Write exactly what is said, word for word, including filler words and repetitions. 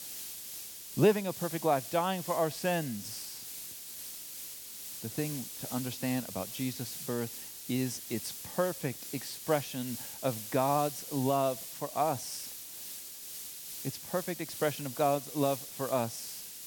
living a perfect life, dying for our sins. The thing to understand about Jesus' birth is its perfect expression of God's love for us. It's perfect expression of God's love for us.